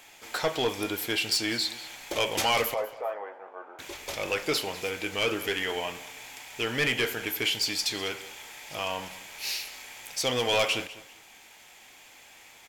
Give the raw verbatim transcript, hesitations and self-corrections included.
a couple of the deficiencies of a modified sine wave inverter, uh, like this one that I did my other video on. There are many different deficiencies to it. Um, some of them will actually